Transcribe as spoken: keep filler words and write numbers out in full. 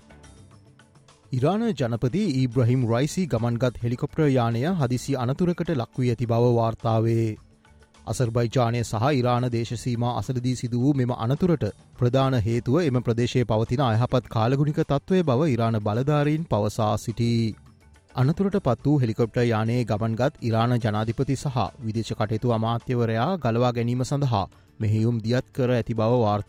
ඉරාන ජනපති ඊබ්‍රහිම් Raisi ගමන්ගත් helicopter යානය හදිසි අනතුරකට ලක්වී ඇති බව වාර්තාවේ. අසර්බයිජානය සහ ඉරාන දේශසීමා අසලදී සිදු වූ මෙම අනතුරට ප්‍රධාන හේතුව එම ප්‍රදේශයේ පවතින අයහපත් කාලගුණික තත්ත්වය බව ඉරාන බලධාරීන් පවසා සිටී. අනතුරට පත් වූ හෙලිකොප්ටර් යානයේ ගමන්ගත් ඉරාන ජනාධිපති සහ විදේශ කටයුතු අමාත්‍යවරයා ගලවා ගැනීම සඳහා මෙහෙයුම් දියත් කර ඇති බව වාර්තා